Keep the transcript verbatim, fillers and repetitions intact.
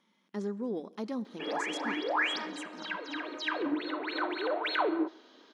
As a rule, I don't think I suspect, said Isabel.